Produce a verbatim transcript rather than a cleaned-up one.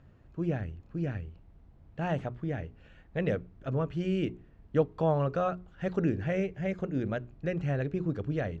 ผู้ใหญ่ผู้ใหญ่ได้ครับผู้ใหญ่งั้นเดี๋ยวเอาเป็นว่าพี่ยกกองแล้วก็ให้คนอื่นให้ให้คนอื่นมาเล่นแทนแล้วก็พี่คุยกับผู้ใหญ่